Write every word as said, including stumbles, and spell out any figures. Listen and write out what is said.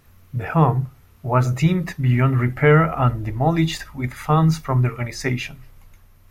The home was deemed beyond repair and demolished with funds from the organization.